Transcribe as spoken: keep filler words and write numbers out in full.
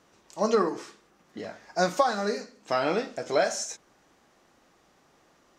On the roof. Yeah. And finally... Finally, at last...